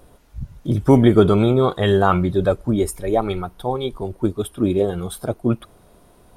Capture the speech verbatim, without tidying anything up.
Il pubblico dominio è l'ambito da cui estraiamo i mattoni con cui costruire la nostra cultura.